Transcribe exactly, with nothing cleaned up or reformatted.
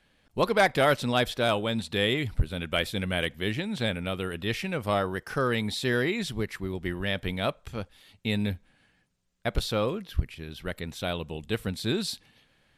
Welcome back to Arts and Lifestyle Wednesday, presented by Cinematic Visions, and another edition of our recurring series, which we will be ramping up in episodes, which is Reconcilable Differences.